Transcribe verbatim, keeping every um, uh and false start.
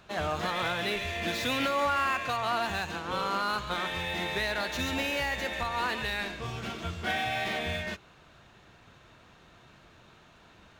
Well, honey, the sooner I call her, uh-huh, you better choose me as your partner.